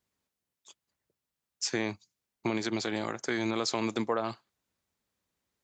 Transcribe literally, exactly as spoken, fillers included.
Sí, buenísima serie. Ahora estoy viendo la segunda temporada.